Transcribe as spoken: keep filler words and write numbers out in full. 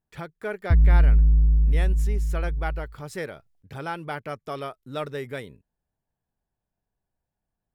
ठक्करका कारण न्यान्सी सडकबाट खसेर ढलानबाट तल लड्दै गइन्।